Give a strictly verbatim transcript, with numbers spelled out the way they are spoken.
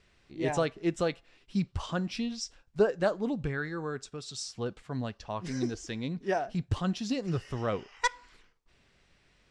Yeah. It's like it's like he punches the that little barrier where it's supposed to slip from like talking into singing. Yeah. He punches it in the throat.